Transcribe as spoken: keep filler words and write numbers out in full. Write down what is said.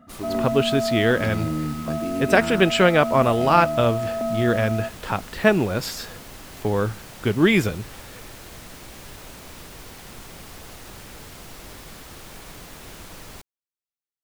It's published this year, and it's actually been showing up on a lot of year-end top ten lists for good reason.